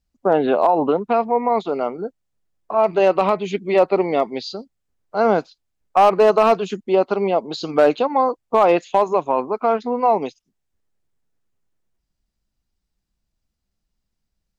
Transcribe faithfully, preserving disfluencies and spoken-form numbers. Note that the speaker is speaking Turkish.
Bence aldığın performans önemli. Arda'ya daha düşük bir yatırım yapmışsın. Evet. Arda'ya daha düşük bir yatırım yapmışsın belki ama gayet fazla fazla karşılığını almışsın.